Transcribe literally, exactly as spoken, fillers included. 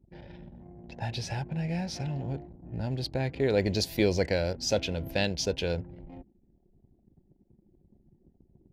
Did that just happen, I guess? I don't know what... Now I'm just back here. Like, it just feels like a such an event, such a...